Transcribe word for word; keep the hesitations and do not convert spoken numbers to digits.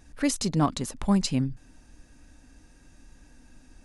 Chris did not disappoint him.